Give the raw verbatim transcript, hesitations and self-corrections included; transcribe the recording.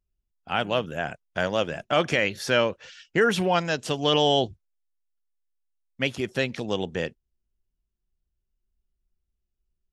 I love that. I love that. Okay, so here's one that's a little, make you think a little bit.